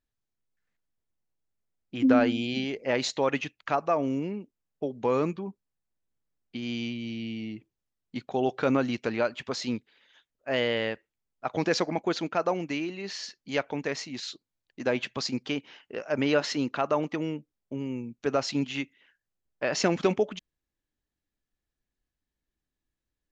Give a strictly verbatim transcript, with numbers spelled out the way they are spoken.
E Hum. daí é a história de cada um roubando e, e colocando ali, tá ligado? Tipo assim, é, acontece alguma coisa com cada um deles e acontece isso. E daí, tipo assim, quem, é meio assim, cada um tem um, um pedacinho de. É, assim, é um- tem um pouco